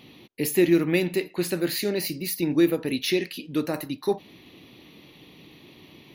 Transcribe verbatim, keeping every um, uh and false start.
Esteriormente questa versione si distingueva per i cerchi dotati di coppia